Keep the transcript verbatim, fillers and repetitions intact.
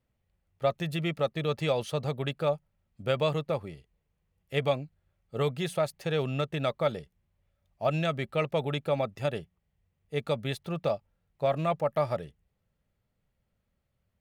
ପ୍ରତିଜୀବି ପ୍ରତିରୋଧୀ ଔଷଧଗୁଡ଼ିକ ବ୍ୟବହୃତ ହୁଏ ଏବଂ ରୋଗୀ ସ୍ୱାସ୍ଥ୍ୟରେ ଉନ୍ନତି ନକଲେ ଅନ୍ୟ ବିକଳ୍ପଗୁଡ଼ିକ ମଧ୍ୟରେ ଏକ ବିସ୍ତୃତ କର୍ଣ୍ଣପଟହରେ ।